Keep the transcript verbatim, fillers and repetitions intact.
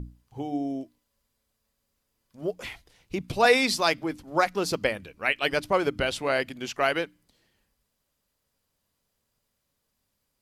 who he plays like with reckless abandon, right? Like that's probably the best way I can describe it.